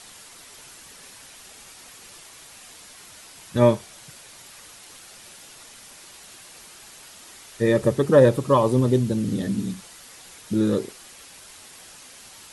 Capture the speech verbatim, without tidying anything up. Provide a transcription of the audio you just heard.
اه، هي كفكرة، هي فكرة عظيمة جدا يعني.